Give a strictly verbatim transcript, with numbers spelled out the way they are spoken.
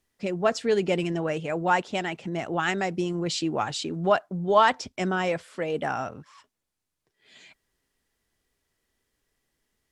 okay, what's really getting in the way here? Why can't I commit? Why am I being wishy-washy? What, what am I afraid of?